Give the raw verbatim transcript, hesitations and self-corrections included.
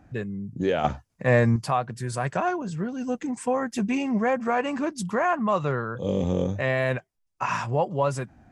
and yeah, and Takatu's like, I was really looking forward to being Red Riding Hood's grandmother. Uh-huh. And uh, what was it?